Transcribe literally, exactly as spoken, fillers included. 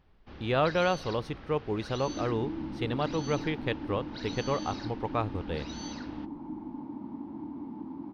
ইয়াৰ দ্বাৰা চলচ্চিত্ৰ পৰিচালক আৰু চিনেমাটোগ্ৰাফীৰ ক্ষেত্ৰত তেখেতৰ আত্মপ্ৰকাশ ঘটে।